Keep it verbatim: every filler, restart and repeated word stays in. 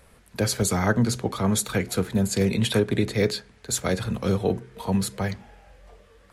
Das Versagen des Programms trägt zur finanziellen Instabilität des weiteren Euro-Raums bei.